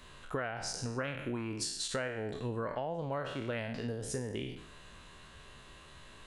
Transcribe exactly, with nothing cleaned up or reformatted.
Grass and rank weeds straggled over all the marshy land in the vicinity.